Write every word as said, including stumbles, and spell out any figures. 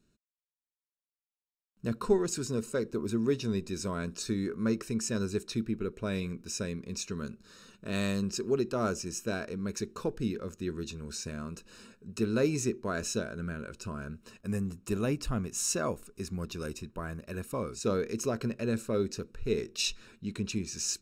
Now, chorus was an effect that was originally designed to make things sound as if two people are playing the same instrument. And what it does is that it makes a copy of the original sound, delays it by a certain amount of time, and then the delay time itself is modulated by an L F O. So it's like an L F O to pitch. You can choose the